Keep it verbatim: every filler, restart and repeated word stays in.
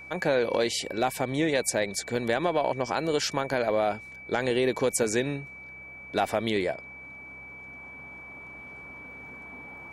Schmankerl, euch La Familia zeigen zu können. Wir haben aber auch noch andere Schmankerl, aber lange Rede, kurzer Sinn, La Familia.